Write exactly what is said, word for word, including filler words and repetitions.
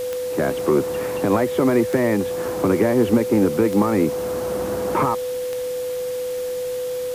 Cats booth. And like so many fans, when the guy who's making the big money pop